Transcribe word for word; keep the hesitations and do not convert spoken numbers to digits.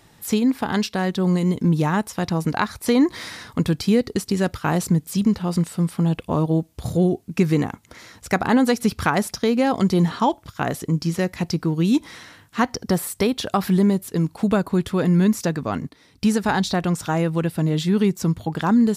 Zehn Veranstaltungen im Jahr zweitausendachtzehn und dotiert ist dieser Preis mit siebentausendfünfhundert Euro pro Gewinner. Es gab einundsechzig Preisträger und den Hauptpreis in dieser Kategorie hat das Stage of Limits im Kuba Kultur in Münster gewonnen. Diese Veranstaltungsreihe wurde von der Jury zum Programm des